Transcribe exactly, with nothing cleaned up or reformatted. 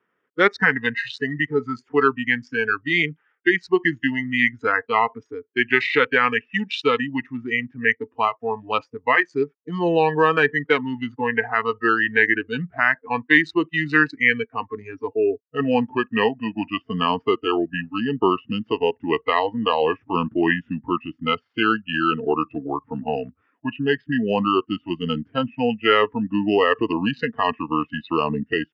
That's kind of interesting because as Twitter begins to intervene, Facebook is doing the exact opposite. They just shut down a huge study which was aimed to make the platform less divisive. In the long run, I think that move is going to have a very negative impact on Facebook users and the company as a whole. And one quick note, Google just announced that there will be reimbursements of up to one thousand dollars for employees who purchase necessary gear in order to work from home, which makes me wonder if this was an intentional jab from Google after the recent controversy surrounding Facebook.